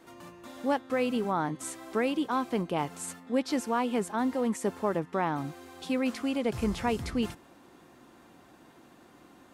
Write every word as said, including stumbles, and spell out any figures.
What Brady wants, Brady often gets, which is why his ongoing support of Brown. He retweeted a contrite tweet